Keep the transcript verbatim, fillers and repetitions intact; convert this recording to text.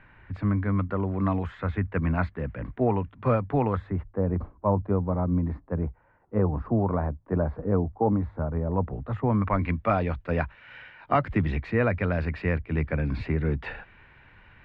seitsemänkymmentäluvun alussa sittemmin S D P:n puolue- puoluesihteeri, valtiovarainministeri, E U:n suurlähettiläs, E U-komissaari ja lopulta Suomen Pankin pääjohtaja. Aktiiviseksi eläkeläiseksi Erkki Liikanen siirryit